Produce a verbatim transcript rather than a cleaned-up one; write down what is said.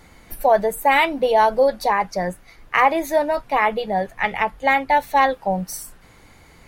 For the San Diego Chargers, Arizona Cardinals and Atlanta Falcons.